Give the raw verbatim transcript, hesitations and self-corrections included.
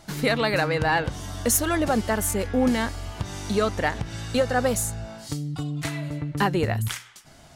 desafiar la gravedad es solo levantarse una y otra y otra vez. Adidas.